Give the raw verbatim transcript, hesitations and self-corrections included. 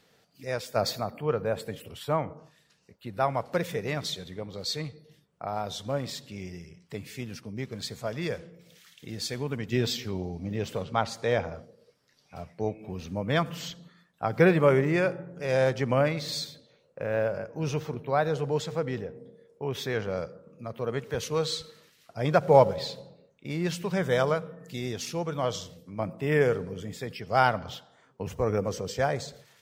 esta assinatura desta instrução, que dá uma preferência, digamos assim, às mães que têm filhos com microencefalia, e segundo me disse o ministro Osmar Terra há poucos momentos, a grande maioria é de mães é, usufrutuárias do Bolsa Família, ou seja, naturalmente pessoas ainda pobres. E isto revela que, sobre nós mantermos, incentivarmos os programas sociais,